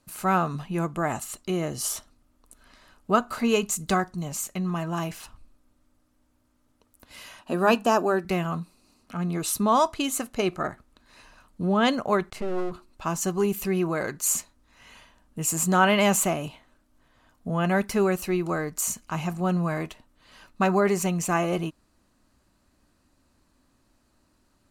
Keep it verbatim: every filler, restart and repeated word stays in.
from your breath is, what creates darkness in my life? Hey, write that word down on your small piece of paper. One or two, possibly three words. This is not an essay. One or two or three words. I have one word. My word is anxiety.